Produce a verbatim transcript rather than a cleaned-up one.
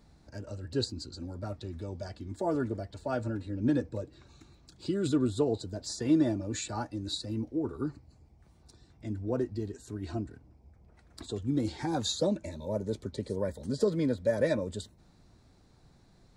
at other distances. And we're about to go back even farther and go back to five hundred here in a minute, but here's the results of that same ammo shot in the same order and what it did at three hundred. So you may have some ammo out of this particular rifle. And this doesn't mean it's bad ammo, just